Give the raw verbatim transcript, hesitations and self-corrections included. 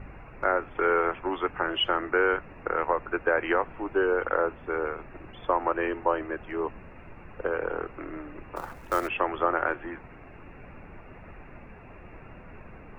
از روز پنجشنبه قابل دریافت بوده از سامانه مای مدیو. دانش آموزان عزیز